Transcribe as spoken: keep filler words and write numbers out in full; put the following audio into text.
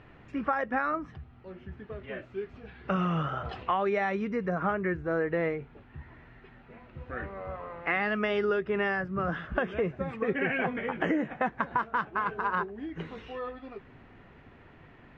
sixty-five pounds? Oh, sixty-five point six? Yeah. Oh, yeah, you did the hundreds the other day. Right. Anime looking ass motherfucker. Next time, look anime. A week before I was gonna...